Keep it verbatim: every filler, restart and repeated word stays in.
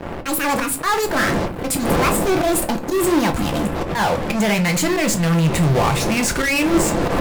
I sat with us all week long, which means less food waste and easy meal planning. Oh, and did I mention there's no need to wash these greens?